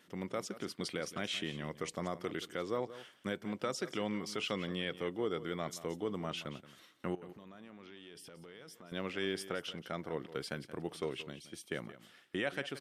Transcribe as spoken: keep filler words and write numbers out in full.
В мотоцикле, в смысле оснащения, вот то, что Анатолий сказал, на этом мотоцикле, он совершенно не этого года, а двенадцатого года машина. Вот. Но на нем уже есть эй би эс, на нем уже есть трекшн-контроль, то есть антипробуксовочная система. И я хочу